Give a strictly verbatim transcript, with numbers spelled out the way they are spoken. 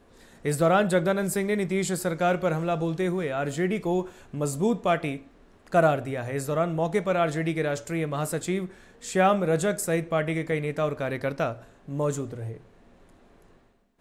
इस दौरान जगदानंद सिंह ने नीतीश सरकार पर हमला बोलते हुए आरजेडी को मजबूत पार्टी करार दिया है। इस दौरान मौके पर आरजेडी के राष्ट्रीय महासचिव श्याम रजक सहित पार्टी के कई नेता और कार्यकर्ता मौजूद रहे।